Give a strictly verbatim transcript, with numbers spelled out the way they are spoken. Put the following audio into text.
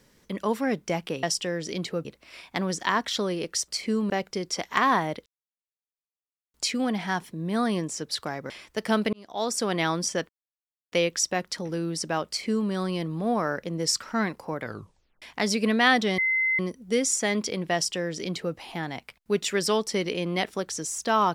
in over a decade investors into a and was actually expected to add two and a half million subscribers. The company also announced that they expect to lose about two million more in this current quarter. As you can imagine, this sent investors into a panic, which resulted in Netflix's stock